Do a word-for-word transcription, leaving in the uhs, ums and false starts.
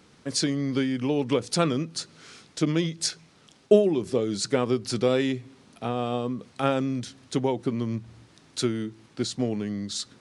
Inviting the Lord Lieutenant to meet all of those gathered today um, and to welcome them to this morning's